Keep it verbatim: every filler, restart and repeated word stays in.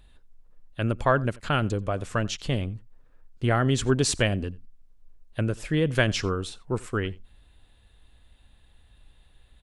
and the pardon of Candide by the French king, the armies were disbanded, and the three adventurers were free.